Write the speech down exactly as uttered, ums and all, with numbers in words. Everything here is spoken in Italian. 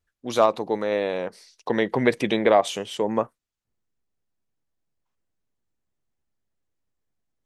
usato come, come convertito in grasso, insomma.